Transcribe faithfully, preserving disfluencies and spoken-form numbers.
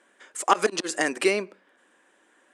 في افنجرز اند جيم